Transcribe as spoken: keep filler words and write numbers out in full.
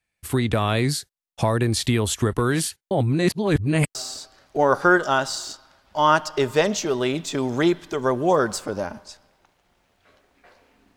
Free dyes, hardened steel strippers, or hurt us ought eventually to reap the rewards for that.